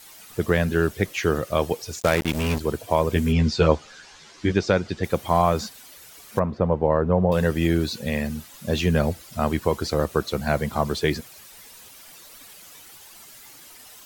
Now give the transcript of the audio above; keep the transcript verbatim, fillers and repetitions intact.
the grander picture of what society means, what equality means. So we've decided to take a pause from some of our normal interviews. And as you know, uh, we focus our efforts on having conversations